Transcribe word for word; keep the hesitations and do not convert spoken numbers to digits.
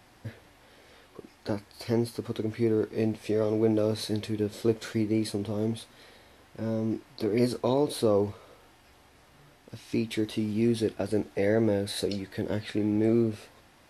That tends to put the computer, in, if you're on Windows, into the Flip three D sometimes. Um, there is also a feature to use it as an air mouse, so you can actually move